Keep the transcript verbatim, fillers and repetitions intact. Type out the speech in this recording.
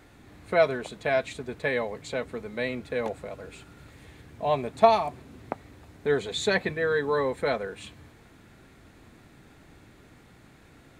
feathers attached to the tail except for the main tail feathers. On the top, there's a secondary row of feathers.